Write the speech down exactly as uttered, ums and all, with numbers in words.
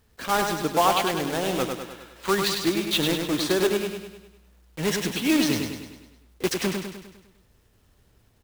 kinds of debauchery in the name of free speech and inclusivity. And it's confusing. It's confusing.